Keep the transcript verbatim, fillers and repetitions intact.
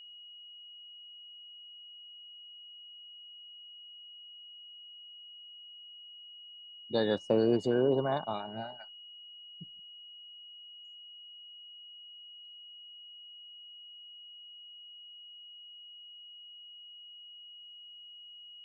เดี๋ยวจะซื้อซื้อใช่ไหมอ่า